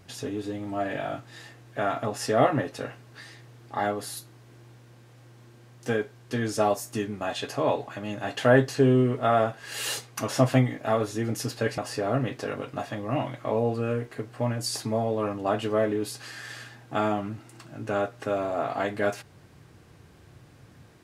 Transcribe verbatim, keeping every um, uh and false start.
So using my uh, uh, L C R meter, I was the the results didn't match at all. I mean, I tried to uh, or something. I was even suspecting L C R meter, but nothing wrong. All the components, smaller and larger values um, that uh, I got